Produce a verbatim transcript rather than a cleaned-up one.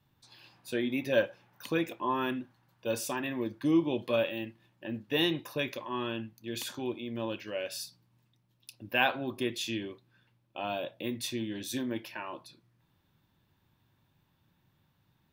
So you need to click on the sign in with Google button and then click on your school email address. That will get you uh, into your Zoom account.